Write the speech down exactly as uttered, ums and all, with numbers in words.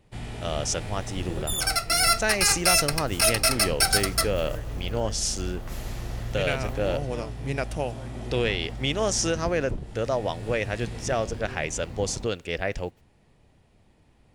呃神话记录了。在希腊神话里面就有这个米诺斯的这个米纳托。对，米诺斯他为了得到王位，他就叫这个海神波士顿给他一头